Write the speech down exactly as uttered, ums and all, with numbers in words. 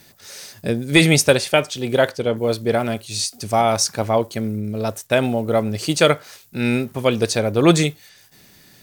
Wiedźmin Stary Świat, czyli gra, która była zbierana jakieś dwa z kawałkiem lat temu, ogromny hicior, powoli dociera do ludzi.